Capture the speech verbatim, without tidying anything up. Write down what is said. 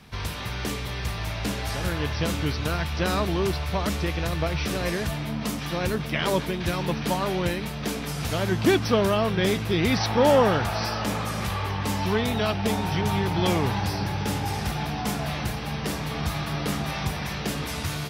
Centering attempt was knocked down. Loose puck taken on by Schneider. Schneider galloping down the far wing. Schneider gets around Nate. He scores. three nothing Junior Blues.